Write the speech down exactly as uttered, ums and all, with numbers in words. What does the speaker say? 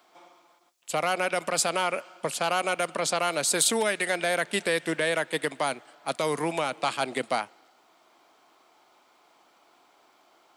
sarana dan prasarana, prasarana dan prasarana sesuai dengan daerah kita, yaitu daerah kegempaan atau rumah tahan gempa.